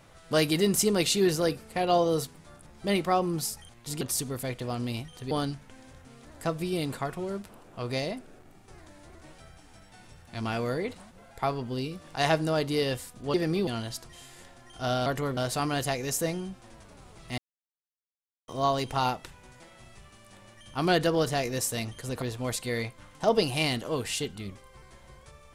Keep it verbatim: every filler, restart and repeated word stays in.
Like, it didn't seem like she was, like, had all those many problems. Just get super effective on me. To be one. Cubby and Cartorb? Okay. Am I worried? Probably. I have no idea if... Well, even me, to be honest. Uh, Cartorb, uh, so I'm gonna attack this thing. And... Lollipop. I'm gonna double attack this thing, because the card is more scary. Helping Hand. Oh, shit, dude.